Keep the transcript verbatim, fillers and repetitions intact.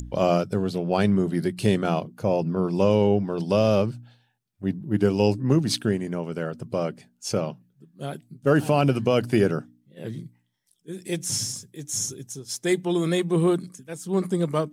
uh, there was a wine movie that came out called Merlot, Merlove. We we did a little movie screening over there at the Bug. So uh, very fond of the Bug Theater. Yeah, it's it's it's a staple of the neighborhood. That's one thing about